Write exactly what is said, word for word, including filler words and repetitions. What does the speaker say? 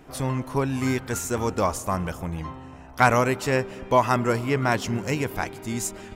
تون کلی قصه و داستان بخونیم. قراره که با همراهی مجموعه فکتیس